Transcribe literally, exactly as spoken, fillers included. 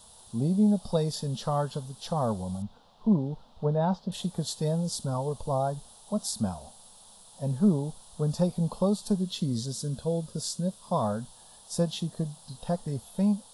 leaving the place in charge of the charwoman, who, when asked if she could stand the smell, replied, "What smell?" and who, when taken close to the cheeses and told to sniff hard, said she could detect a faint